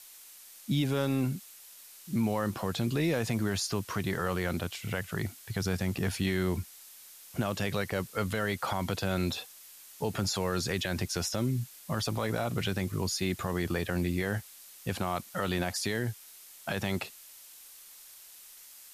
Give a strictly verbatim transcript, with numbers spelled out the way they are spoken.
even more importantly, I think we're still pretty early on that trajectory, because I think if you now take like a, a very competent open source agentic system or something like that, which I think we will see probably later in the year, if not early next year, I think